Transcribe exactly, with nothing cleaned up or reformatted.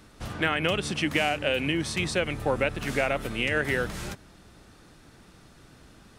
Now I noticed that you've got a new C seven Corvette that you've got up in the air here.